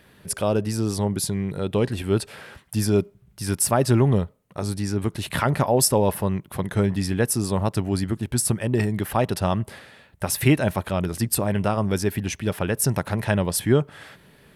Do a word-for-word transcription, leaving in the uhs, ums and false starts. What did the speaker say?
jetzt gerade diese Saison ein bisschen äh, deutlich wird, diese, diese zweite Lunge, also diese wirklich kranke Ausdauer von, von Köln, die sie letzte Saison hatte, wo sie wirklich bis zum Ende hin gefightet haben, das fehlt einfach gerade. Das liegt zu einem daran, weil sehr viele Spieler verletzt sind, da kann keiner was für.